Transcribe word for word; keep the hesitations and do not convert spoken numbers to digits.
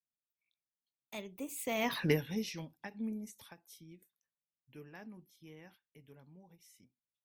Elle dessert les régions administratives de Lanaudière et de la Mauricie.